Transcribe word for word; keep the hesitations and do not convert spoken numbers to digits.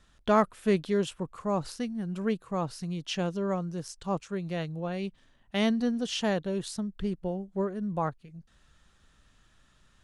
Dark figures were crossing and recrossing each other on this tottering gangway, and in the shadows some people were embarking.